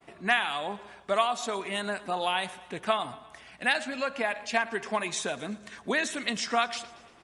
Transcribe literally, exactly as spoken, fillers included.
now, but also in the life to come. And as we look at chapter twenty-seven, wisdom instructs